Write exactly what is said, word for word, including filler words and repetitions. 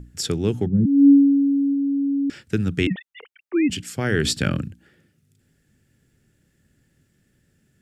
so local than the base at Firestone.